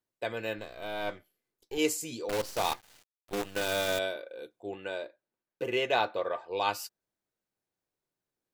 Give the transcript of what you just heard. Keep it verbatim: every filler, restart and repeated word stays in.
tämmönen äh, esiosa, kun, äh, kun Predator laskee